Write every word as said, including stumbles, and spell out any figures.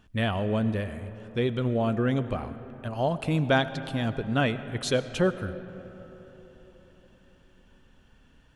Now one day they had been wandering about, and all came back to camp at night except Tyrker.